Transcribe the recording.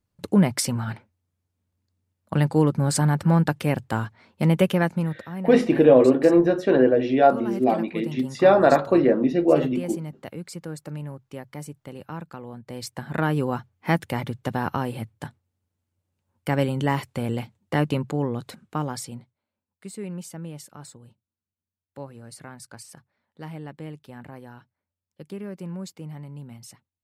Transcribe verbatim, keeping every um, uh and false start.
uneksimaan. Olen kuullut nuo sanat monta kertaa ja ne tekevät minut aina... Questi creò l'organizzazione della Jihad islamica egiziana raccogliendo i seguaci di tiesin, että yksitoista minuuttia käsitteli arkaluonteista, rajua, hätkähdyttävää aihetta. Kävelin lähteelle, täytin pullot, palasin. Kysyin, missä mies asui. Pohjois-Ranskassa, lähellä Belgian rajaa, ja kirjoitin muistiin hänen nimensä.